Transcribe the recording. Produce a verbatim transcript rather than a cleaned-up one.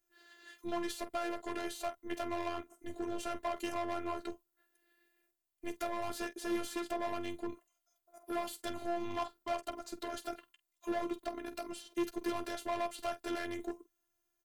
monissa päiväkodeissa, mitä me ollaan niin kuin useampaakin havainnoitu, niin tavallaan se, se ei ole sillä tavalla niin kuin lasten homma, välttämättä se toisten louduttaminen tämmöisessä itkutilanteessa, vaan lapset ajattelee niin kuin